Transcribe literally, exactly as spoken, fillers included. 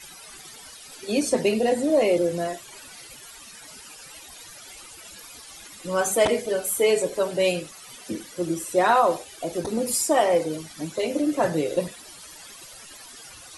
Isso é bem brasileiro, né? Numa série francesa também, policial, é tudo muito sério, não tem brincadeira.